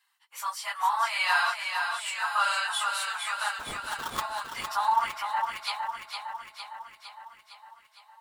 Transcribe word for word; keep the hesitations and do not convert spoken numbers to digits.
essentiellement, et, euh, et euh, sur, euh, sur ce lieu, bah, on détend, et on est bien.